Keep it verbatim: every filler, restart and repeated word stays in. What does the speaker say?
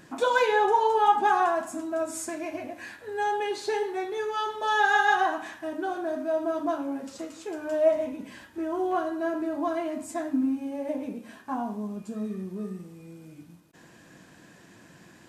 Do you want parts and I say, no mission anyone, ma, and none of them are marriage. Me wanna me why tell me, I will do you.